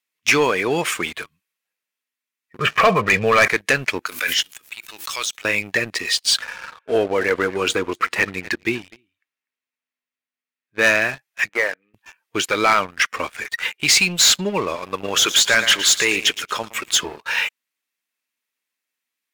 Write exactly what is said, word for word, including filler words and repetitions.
joy or freedom. It was probably more like a dental convention for people cosplaying dentists, or whatever it was they were pretending to be. There, again, was the lounge prophet. He seemed smaller on the more substantial stage of the conference hall.